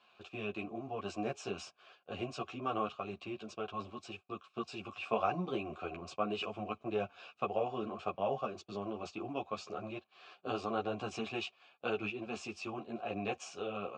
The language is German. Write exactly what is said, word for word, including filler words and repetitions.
dass wir den Umbau des Netzes äh, hin zur Klimaneutralität in zweitausendvierzig wirklich voranbringen können. Und zwar nicht auf dem Rücken der Verbraucherinnen und Verbraucher, insbesondere was die Umbaukosten angeht, äh, sondern dann tatsächlich äh, durch Investitionen in ein Netz, äh,